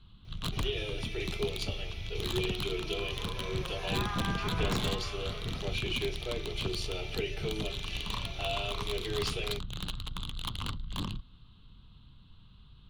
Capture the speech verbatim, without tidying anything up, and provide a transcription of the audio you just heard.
Yeah, it's pretty cool and something that we really enjoyed doing. You know, we donated two thousand dollars to the Christchurch earthquake, which was uh, pretty cool, and um, you know, various things.